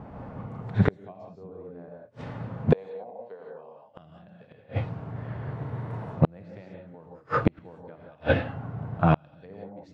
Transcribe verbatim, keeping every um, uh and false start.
There's a good possibility that they won't fare well on that day. When they stand before, before God, uh, they will be